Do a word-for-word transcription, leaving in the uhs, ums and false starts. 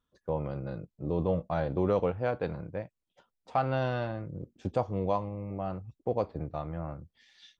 어떻게 보면은 노동, 아니, 노력을 해야 되는데 차는 주차 공간만 확보가 된다면